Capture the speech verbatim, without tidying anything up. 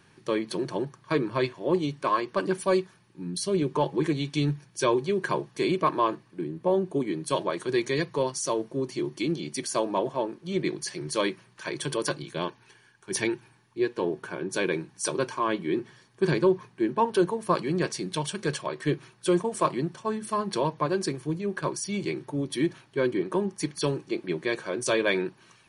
對總統係唔係可以大筆一揮，唔需要國會嘅意見，就要求幾百萬聯邦僱員作為佢哋嘅一個受僱條件而接受某項醫療程序，提出咗質疑㗎。佢稱呢一道強制令走得太遠。佢提到聯邦最高法院日前作出嘅裁決，最高法院推翻咗拜登政府要求私營僱主讓員工接種疫苗嘅強制令。